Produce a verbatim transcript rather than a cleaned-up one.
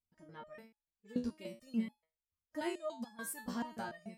करना पड़े। ऋतु कहती है, कई लोग वहां से भारत आ रहे